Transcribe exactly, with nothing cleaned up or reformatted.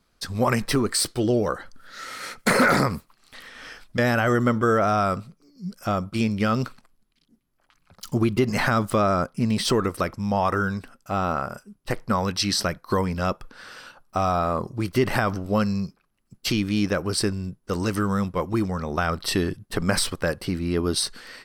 to wanting to explore. Man, I remember uh, uh, being young. We didn't have uh, any sort of like modern uh, technologies like growing up. Uh, we did have one T V that was in the living room, but we weren't allowed to to mess with that T V. It was